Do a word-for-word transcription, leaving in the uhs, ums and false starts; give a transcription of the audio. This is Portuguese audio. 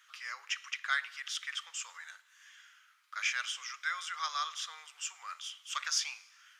que é o tipo de carne que eles, que eles consomem, né? O kasher são os judeus e o halal são os muçulmanos. Só que assim,